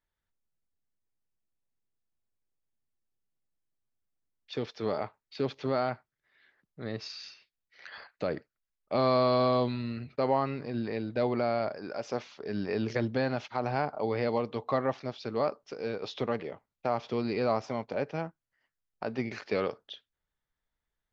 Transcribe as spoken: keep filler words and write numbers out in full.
شفت بقى، شفت بقى. ماشي. طيب. أم طبعا ال- الدولة للأسف ال- الغلبانة في حالها، أو هي برضو قارة في نفس الوقت، أه، أستراليا. تعرف تقول لي إيه العاصمة بتاعتها؟ هديك اختيارات.